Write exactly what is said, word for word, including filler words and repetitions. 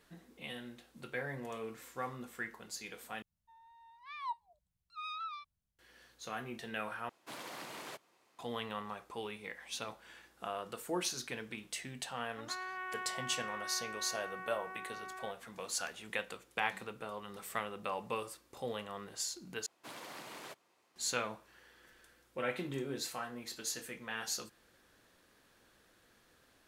and the bearing load from the frequency to find. So I need to know how pulling on my pulley here. So uh, the force is going to be two times the tension on a single side of the belt because it's pulling from both sides. You've got the back of the belt and the front of the belt both pulling on this. this. So what I can do is find the specific mass of